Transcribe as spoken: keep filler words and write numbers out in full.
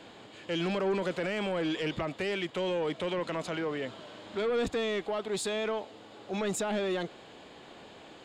el número uno que tenemos, el, el plantel y todo, y todo lo que nos ha salido bien. Luego de este cuatro y cero, un mensaje de Yan